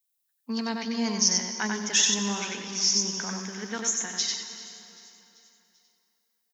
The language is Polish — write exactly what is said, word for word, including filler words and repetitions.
Nie ma pieniędzy, ani też nie może ich znikąd wydostać.